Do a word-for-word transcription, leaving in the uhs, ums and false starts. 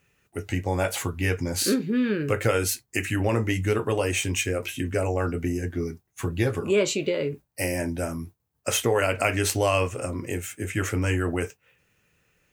with people, and that's forgiveness. Mm-hmm. Because if you want to be good at relationships, you've got to learn to be a good forgiver. Yes, you do. And um, a story I, I just love, um, if if you're familiar with